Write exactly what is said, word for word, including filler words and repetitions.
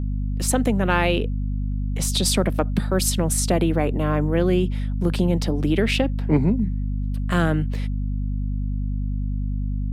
something that I, it's just sort of a personal study right now. I'm really looking into leadership. Mm-hmm. Um,